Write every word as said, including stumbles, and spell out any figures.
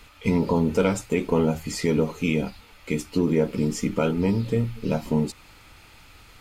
en contraste con la fisiología, que estudia principalmente la función.